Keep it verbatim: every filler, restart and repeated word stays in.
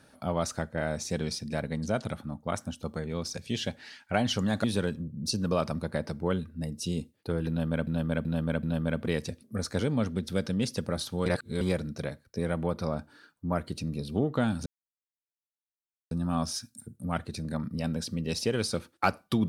о вас как о сервисе для организаторов, но классно, что появилась афиша. Раньше у меня как юзера действительно была там какая-то боль найти то или иное мероприятие. Расскажи, может быть, в этом месте про свой карьерный трек. Ты работала в маркетинге звука, занималась маркетингом Яндекс.Медиасервисов. Оттуда